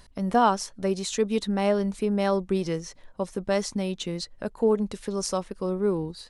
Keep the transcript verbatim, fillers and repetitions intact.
and thus they distribute male and female breeders of the best natures according to philosophical rules.